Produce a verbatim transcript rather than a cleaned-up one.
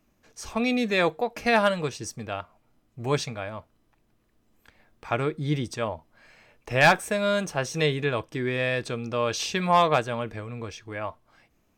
성인이 되어 꼭 해야 하는 것이 있습니다. 무엇인가요? 바로 일이죠. 대학생은 자신의 일을 얻기 위해 좀 더 심화 과정을 배우는 것이고요.